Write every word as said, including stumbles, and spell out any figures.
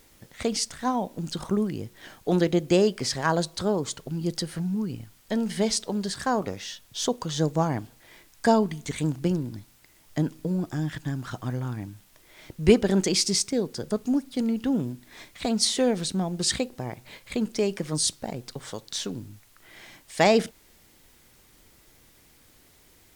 Geen straal om te gloeien, onder de deken schrale troost om je te vermoeien. Een vest om de schouders, sokken zo warm, kou die dringt binnen, een onaangenaam gealarm. Bibberend is de stilte, wat moet je nu doen? Geen serviceman beschikbaar, geen teken van spijt of fatsoen. Vijf